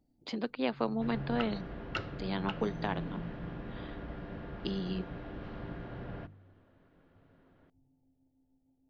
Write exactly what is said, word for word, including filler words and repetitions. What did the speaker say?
Siento que ya fue un momento de, de ya no ocultar, ¿no? Y